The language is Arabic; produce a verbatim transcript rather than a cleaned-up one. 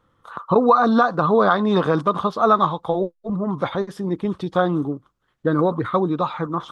هو قال لا، ده هو يا عيني غلبان خلاص، قال انا هقاومهم بحيث انك انت تنجو. يعني هو بيحاول يضحي بنفسه